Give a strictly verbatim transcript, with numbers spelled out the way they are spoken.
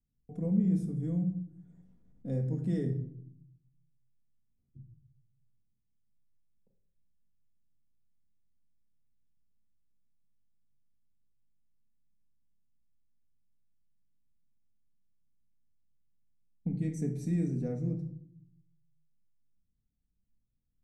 Compromisso, viu? É, porque com o que que você precisa de ajuda?